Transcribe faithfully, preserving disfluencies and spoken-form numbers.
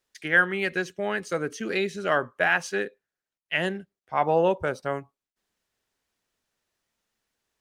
scare me at this point. So the two aces are Bassitt and Pablo Lopez, Tone.